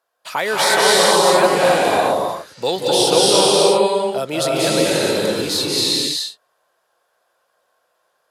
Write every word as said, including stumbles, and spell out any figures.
entire song, both the solo uh, music and the release.